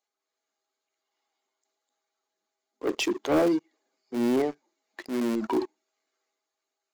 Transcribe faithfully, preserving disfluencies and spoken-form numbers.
Почитай мне книгу.